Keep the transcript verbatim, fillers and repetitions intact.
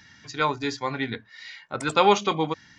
материал здесь в Unreal. А для того, чтобы